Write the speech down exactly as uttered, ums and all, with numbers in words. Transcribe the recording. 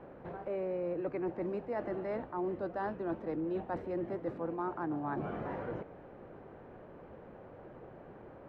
eh, lo que nos permite atender a un total de unos tres mil pacientes de forma anual.